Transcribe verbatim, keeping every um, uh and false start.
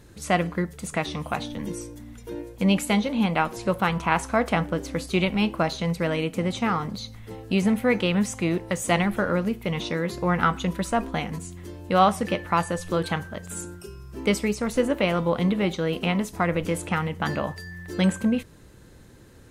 set of group discussion questions. In the extension handouts, you'll find task card templates for student-made questions related to the challenge. Use them for a game of Scoot, a center for early finishers, or an option for subplans. You'll also get process flow templates. This resource is available individually and as part of a discounted bundle. Links can be